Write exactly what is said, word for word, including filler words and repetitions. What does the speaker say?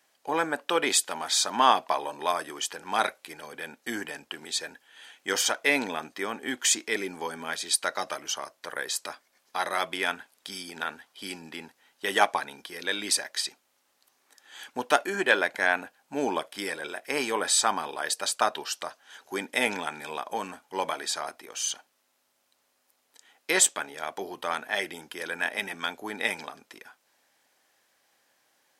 Olemme todistamassa maapallon laajuisten markkinoiden yhdentymisen, jossa Englanti on yksi elinvoimaisista katalysaattoreista arabian, Kiinan, hindin ja japanin kielen lisäksi. Mutta yhdelläkään muulla kielellä ei ole samanlaista statusta kuin englannilla on globalisaatiossa. Espanjaa puhutaan äidinkielenä enemmän kuin englantia.